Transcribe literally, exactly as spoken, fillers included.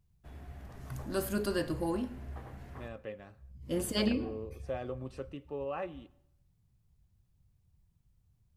los frutos de tu hobby. Me da pena. ¿En serio? Lo- o sea, lo mucho tipo, ay,